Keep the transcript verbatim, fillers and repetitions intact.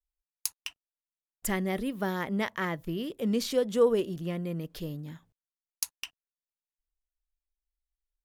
Tana River na Athi nicio njũĩ iria nene Kenya.